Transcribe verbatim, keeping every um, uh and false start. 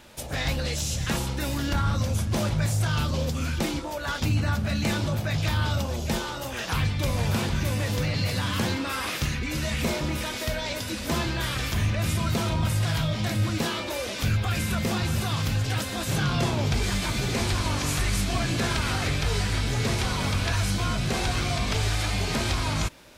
English, hazte un lado, estoy pesado. Vivo la vida peleando pecado. Alto, me duele la alma. Y dejé mi cartera en Tijuana. El soldado mascarado, ten cuidado. Paisa, paisa, estás pasado. six one nine, that's my pueblo.